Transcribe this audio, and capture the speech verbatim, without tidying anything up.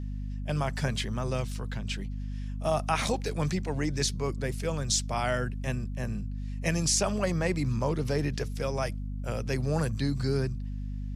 and my country, my love for country. Uh, I hope that when people read this book, they feel inspired and and and in some way maybe motivated to feel like uh, they want to do good.